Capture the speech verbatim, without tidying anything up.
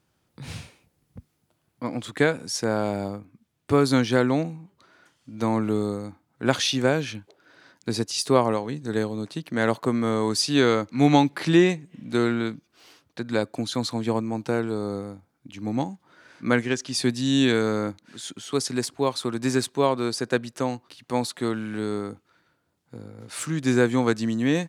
En en tout cas, ça pose un jalon dans le l'archivage de cette histoire, alors oui, de l'aéronautique, mais alors comme, heu, aussi, heu, moment clé de le peut-être de la conscience environnementale, heu, du moment. Malgré ce qui se dit, heu, s soit c'est l'espoir, soit le désespoir de cet habitant qui pense que le, heu, flux des avions va diminuer.